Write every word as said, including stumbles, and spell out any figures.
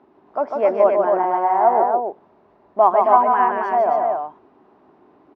ก็เขียนบทมาแล้วบอกให้ท่องมาไม่ใช่เหรอ